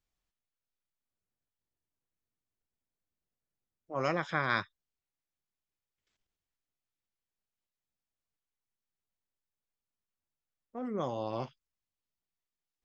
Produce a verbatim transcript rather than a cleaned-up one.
เอาแล้วราคาก็หรอ